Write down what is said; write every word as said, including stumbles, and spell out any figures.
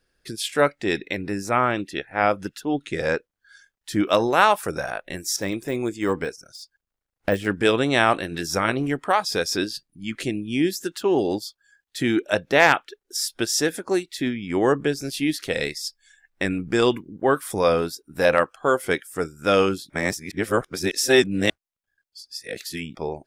constructed and designed to have the toolkit to allow for that. And same thing with your business. As you're building out and designing your processes, you can use the tools to adapt specifically to your business use case and build workflows that are perfect for those people.